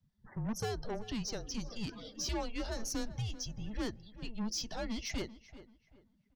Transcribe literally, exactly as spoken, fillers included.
福泽同这项建议，希望约翰森立即离任，并由其他人选。